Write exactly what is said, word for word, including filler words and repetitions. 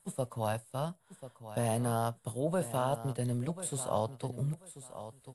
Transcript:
Verkäufer bei einer Probefahrt mit einem Luxusauto um